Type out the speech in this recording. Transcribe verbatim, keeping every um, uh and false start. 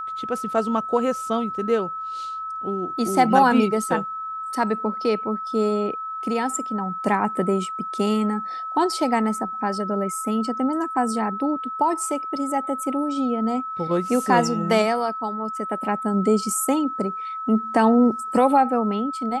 que, tipo assim, faz uma correção, entendeu? O, Isso o, é na bom, amiga, sabe, vista. sabe por quê? Porque criança que não trata desde pequena, quando chegar nessa fase de adolescente, até mesmo na fase de adulto, pode ser que precise até de cirurgia, né? E o Pois caso é. dela, como você está tratando desde sempre, então provavelmente, né,